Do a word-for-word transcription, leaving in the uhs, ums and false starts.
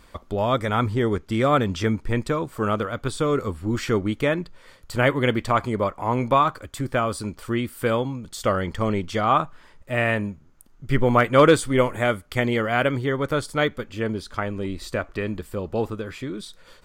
Blog, and I'm here with Dion and Jim Pinto for another episode of Wuxia Weekend. Tonight we're going to be talking about Ong Bak, a two thousand three film starring Tony Jaa. And people might notice we don't have Kenny or Adam here with us tonight, but Jim has kindly stepped in to fill both of their shoes.